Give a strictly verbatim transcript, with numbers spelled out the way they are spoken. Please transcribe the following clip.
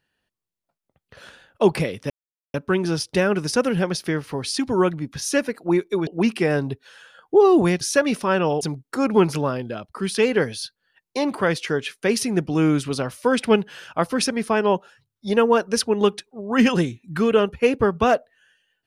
Okay, that, that brings us down to the Southern Hemisphere for Super Rugby Pacific. We, it was weekend. Whoa, we had a semifinal, some good ones lined up. Crusaders in Christchurch facing the Blues was our first one, our first semifinal. You know what? This one looked really good on paper, but